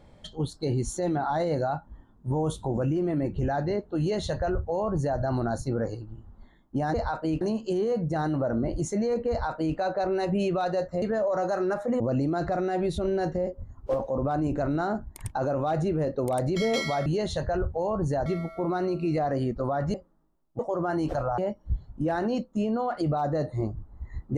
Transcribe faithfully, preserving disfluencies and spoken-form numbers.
उसके हिस्से में आएगा वो उसको वलीमे में खिला दे तो ये शक्ल और ज़्यादा मुनासिब रहेगी। यानी अकीका एक जानवर में, इसलिए कि अकीका करना भी इबादत है और अगर नफली वलीमा करना भी सुन्नत है और क़ुरबानी करना अगर वाजिब है तो वाजिब है। वाजिब शक्ल और ज़्यादा कुर्बानी की जा रही है तो वाजिब कुर्बानी कर रहा है, यानी तीनों इबादत हैं।